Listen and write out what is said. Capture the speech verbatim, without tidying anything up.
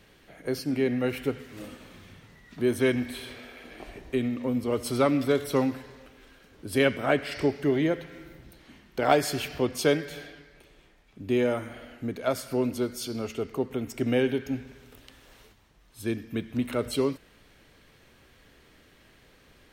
essen gehen möchte. Wir sind in unserer Zusammensetzung sehr breit strukturiert. dreißig Prozent der mit Erstwohnsitz in der Stadt Koblenz gemeldeten sind mit Migration